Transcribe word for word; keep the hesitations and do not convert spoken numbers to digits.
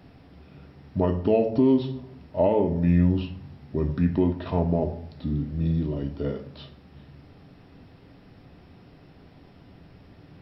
My daughters are amused when people come up to me like that.